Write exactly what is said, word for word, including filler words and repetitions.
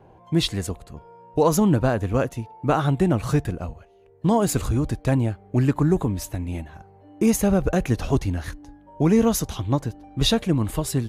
مش لزوجته. وأظن بقى دلوقتي بقى عندنا الخيط الأول، ناقص الخيوط التانية واللي كلكم مستنيينها. إيه سبب قتلة حوتي نخت؟ وليه راسه اتحنطت بشكل منفصل